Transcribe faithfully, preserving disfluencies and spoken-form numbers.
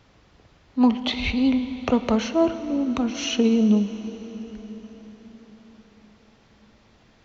мультфильм про пожарную машину